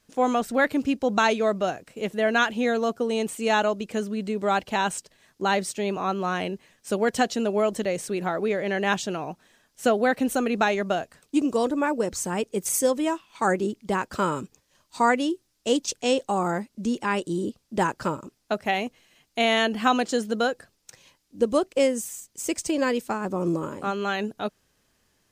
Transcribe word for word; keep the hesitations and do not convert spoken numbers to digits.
foremost, where can people buy your book if they're not here locally in Seattle, because we do broadcast live stream online. So we're touching the world today, sweetheart. We are international. So where can somebody buy your book? You can go to my website. It's sylvia hardy dot com. Hardy, H A R D I E dot com. Okay. And how much is the book? The book is sixteen ninety-five online. Online. Okay.